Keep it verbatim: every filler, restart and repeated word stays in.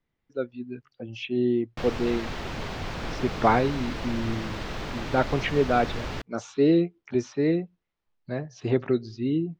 Da vida, a gente poder ser pai e e dar continuidade, né, nascer, crescer, né, se reproduzir